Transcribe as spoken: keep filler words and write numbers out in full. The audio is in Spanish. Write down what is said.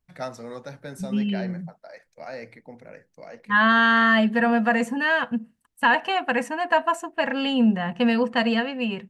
descanso, no estás pensando y que, ay, me Sí. falta esto, ay, hay que comprar esto, ay, que... Ay, pero me parece una, ¿sabes qué? Me parece una etapa súper linda que me gustaría vivir.